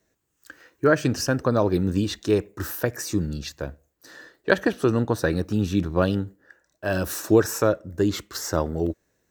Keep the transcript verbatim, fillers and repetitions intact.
Eu acho interessante quando alguém me diz que é perfeccionista. Eu acho que as pessoas não conseguem atingir bem a força da expressão ou